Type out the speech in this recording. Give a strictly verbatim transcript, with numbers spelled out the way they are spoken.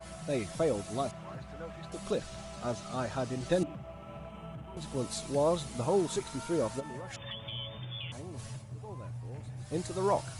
They failed likewise to notice the cliff, as I had intended. The consequence was the whole sixty-three of them rushed with all their force into the rock.